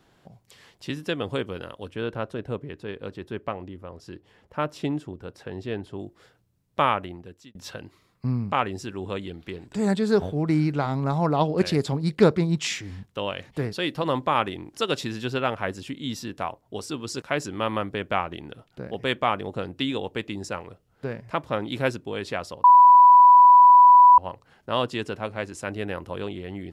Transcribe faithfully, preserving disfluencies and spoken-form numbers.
其实这本绘本啊，我觉得它最特别、最而且最棒的地方是，它清楚的呈现出霸凌的进程。嗯，霸凌是如何演变的？对啊，就是狐狸、狼，然后老虎，而且从一个变一群。对对，所以通常霸凌这个其实就是让孩子去意识到，我是不是开始慢慢被霸凌了？对，我被霸凌，我可能第一个我被盯上了。对，他可能一开始不会下手，然后接着他开始三天两头用言语